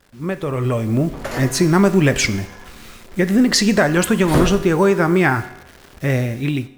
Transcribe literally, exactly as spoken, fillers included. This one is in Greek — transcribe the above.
με το ρολόι μου, έτσι, να με δουλέψουν. Γιατί δεν εξηγείται αλλιώς το γεγονός ότι εγώ είδα μία ε, ηλικία